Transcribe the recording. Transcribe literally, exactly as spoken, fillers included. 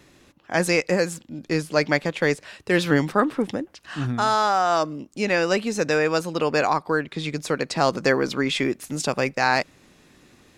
as it has is like my catchphrase, there's room for improvement. Mm-hmm. Um, you know, like you said, though, it was a little bit awkward because you could sort of tell that there was reshoots and stuff like that.